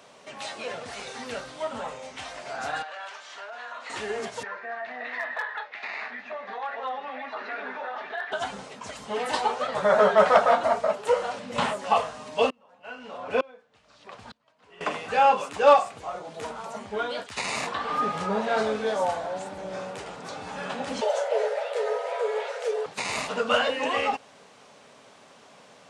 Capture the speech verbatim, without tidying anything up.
번 너를 시작 먼저. 아이고 뭐 고양이 이만이 아니세요.